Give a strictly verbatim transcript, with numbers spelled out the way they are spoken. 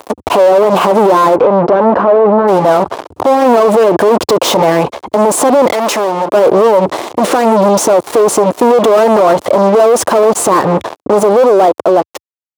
pale and heavy-eyed in dun-colored merino, poring over a Greek dictionary, and the sudden entering the bright room and finding himself facing Theodora North in rose-colored satin was a little like electricity.